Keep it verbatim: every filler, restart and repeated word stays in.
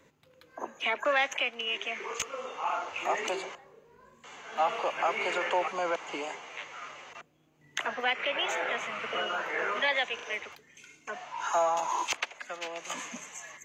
आपको बात करनी है क्या? आपके जो आपको आपके जो टॉप में बैठी है, आपको बात करनी है सर? दस मिनट रुको, राजा एक मिनट रुको। हाँ चलो।